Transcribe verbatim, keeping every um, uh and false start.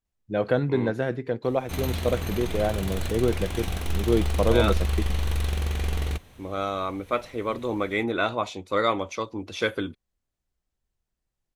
لو كان امم. بالنزاهه دي كان كل واحد فيهم اشترك في بيته، يعني هم مش هيجوا يتلككوا، يجوا يتفرجوا ما ساكتين. ما عم فتحي برضه هم جايين القهوة عشان يتفرجوا على الماتشات، انت شايف